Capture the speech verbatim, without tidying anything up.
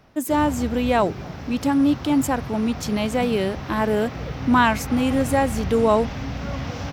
नैरोजा जिब्रैआव बिथांनि केन्सारखौ मिथिनाय जायो आरो मार्च नैरोजा जिद'आव